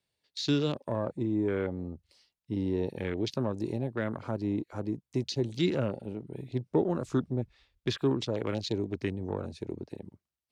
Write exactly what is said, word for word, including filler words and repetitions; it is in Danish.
sidder og i, øh, i uh, Wisdom of the Enneagram har de, har de detaljeret, altså hele bogen er fyldt med beskrivelser af, hvordan ser det ud på det niveau, hvordan ser det ud på det niveau.